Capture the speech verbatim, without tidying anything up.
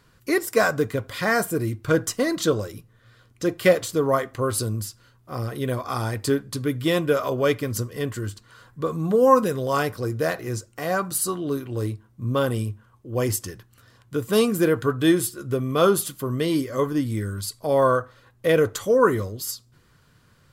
it's got the capacity, potentially, to catch the right person's uh, you know, eye, to, to begin to awaken some interest. But more than likely, that is absolutely money wasted. The things that have produced the most for me over the years are editorials